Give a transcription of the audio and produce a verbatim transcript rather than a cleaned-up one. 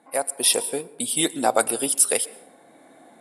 Erzbischöfe behielten aber Gerichtsrecht.